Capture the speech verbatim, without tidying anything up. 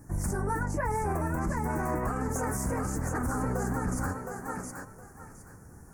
So much rain, arms outstretched, I'm